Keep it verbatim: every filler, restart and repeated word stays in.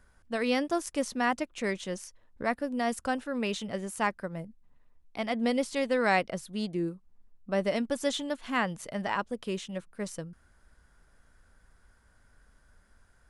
The Oriental Schismatic Churches recognize confirmation as a sacrament and administer the rite as we do, by the imposition of hands and the application of chrism.